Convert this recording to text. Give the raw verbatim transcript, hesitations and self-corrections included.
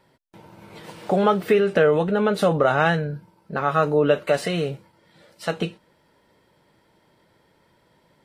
Kung mag-filter, wag naman sobrahan. Nakakagulat kasi. Sa tik